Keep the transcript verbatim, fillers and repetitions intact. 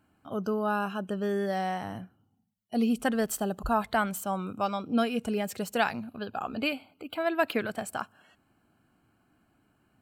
Och då hade vi, eller hittade vi ett ställe på kartan som var någon, någon italiensk restaurang. Och vi bara, men det, det kan väl vara kul att testa.